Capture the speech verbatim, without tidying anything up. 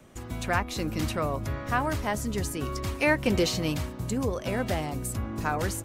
traction control, power passenger seat, air conditioning, dual airbags, power